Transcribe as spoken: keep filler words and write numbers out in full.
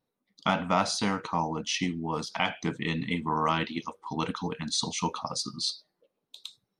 At Vassar College she was active in a variety of political and social causes.